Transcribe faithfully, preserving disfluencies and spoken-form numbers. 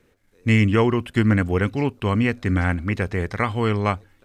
Niin joudut kymmenen vuoden kuluttua miettimään, mitä teet rahoilla,